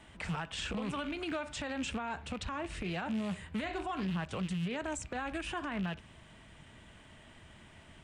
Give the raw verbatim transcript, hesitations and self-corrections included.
Quatsch. Unsere Minigolf-Challenge war total fair. Ja. Wer gewonnen hat und wer das Bergische Heimat